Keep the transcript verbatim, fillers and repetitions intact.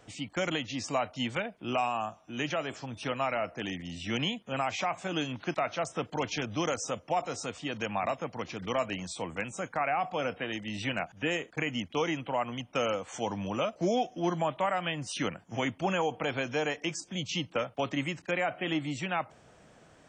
modificări legislative la legea de funcționare a televiziunii, în așa fel încât această procedură să poată să fie demarată, procedura de insolvență, care apără televiziunea de creditori într-o anumită formulă, cu următoarea mențiune. Voi pune o prevedere explicită, potrivit căreia televiziunea